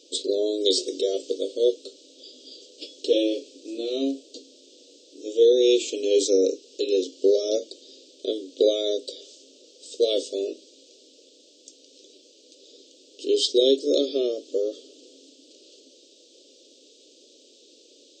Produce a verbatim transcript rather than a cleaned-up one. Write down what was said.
as long as the gap of the hook. Okay, now the variation is a it is black and black fly foam, just like the hopper.